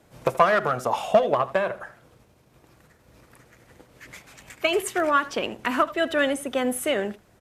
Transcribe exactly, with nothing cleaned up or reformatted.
the fire burns a whole lot better. Thanks for watching. I hope you'll join us again soon.